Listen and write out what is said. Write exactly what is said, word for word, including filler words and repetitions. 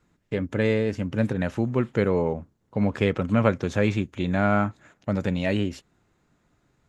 Siempre, siempre entrené fútbol, pero como que de pronto me faltó esa disciplina cuando tenía diez.